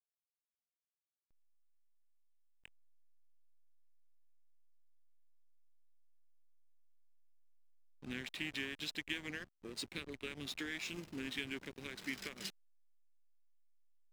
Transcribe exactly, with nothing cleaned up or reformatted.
And there's T J, just a giving her. That's a pedal demonstration. And then he's going to do a couple high-speed tops.